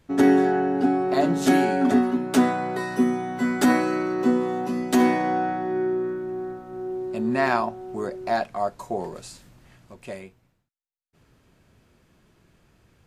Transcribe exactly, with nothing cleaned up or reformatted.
and G. And now we're at our chorus, okay?